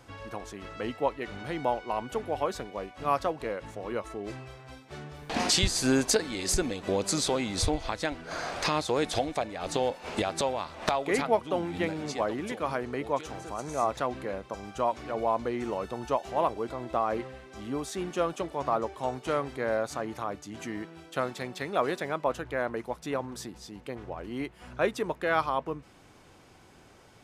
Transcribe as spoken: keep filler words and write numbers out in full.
而同時美國亦唔希望南中國海成為亞洲嘅火藥庫。其實這也是美國之所以說，好像他所謂重返亞洲，亞洲啊，幾國棟認為呢個係美國重返亞洲嘅動作，又話未來動作可能會更大，而要先將中國大陸擴張嘅勢態止住。詳情請留意一陣間播出嘅美國之音時事經緯。喺節目嘅下半